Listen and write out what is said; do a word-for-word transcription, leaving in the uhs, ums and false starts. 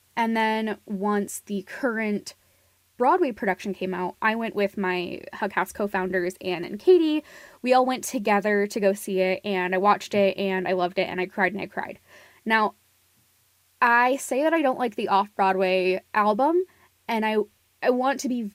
And then once the current Broadway production came out, I went with my Hug House co-founders, Anne and Katie. We all went together to go see it, and I watched it, and I loved it, and I cried and I cried. Now, I say that I don't like the Off-Broadway album, and I, I want to be